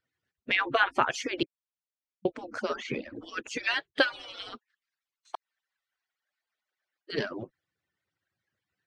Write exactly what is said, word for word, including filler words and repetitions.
没有办法去理不科学。我觉得，是